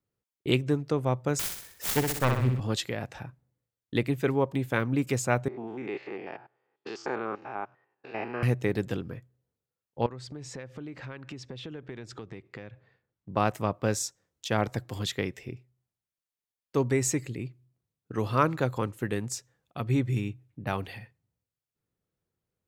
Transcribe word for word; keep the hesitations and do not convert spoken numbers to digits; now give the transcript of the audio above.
एक दिन तो वापस सेट पर भी पहुँच गया था, लेकिन फिर वो अपनी फैमिली के साथ एक मूवी देखने गया, जिसका नाम था रहना है तेरे दिल में। और उसमें सैफ अली खान की स्पेशल अपीयरेंस को देखकर बात वापस चार तक पहुँच गई थी। तो बेसिकली रूहान का कॉन्फिडेंस अभी भी डाउन है।